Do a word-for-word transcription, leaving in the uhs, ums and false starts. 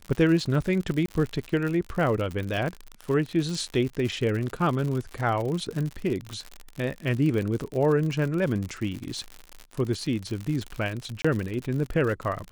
But there is nothing to be particularly proud of in that, for it is a state they share in common with cows and pigs, and even with orange and lemon trees, for the seeds of these plants germinate in the pericarp.